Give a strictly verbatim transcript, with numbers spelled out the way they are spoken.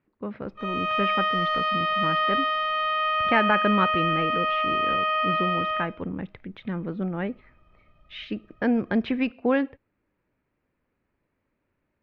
A fost un prilej foarte mișto să ne cunoaștem. Chiar dacă numai prin mail-uri și uh, Zoom-uri, Skype-uri, nu mai știu prin cine am văzut noi. Și în, în Civic Cult